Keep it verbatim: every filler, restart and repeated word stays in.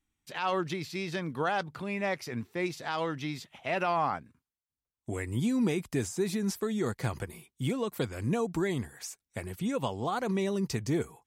It's allergy season. Grab Kleenex and face allergies head on. When you make decisions for your company, you look for the no-brainers. And if you have a lot of mailing to do,